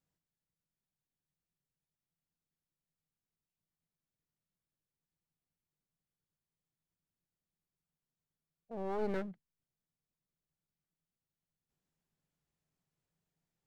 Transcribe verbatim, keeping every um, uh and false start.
Uy, no.